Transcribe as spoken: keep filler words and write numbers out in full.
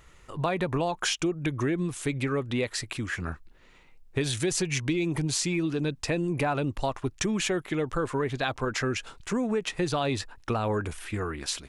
By the block stood the grim figure of the executioner, his visage being concealed in a ten-gallon pot with two circular perforated apertures through which his eyes glowered furiously.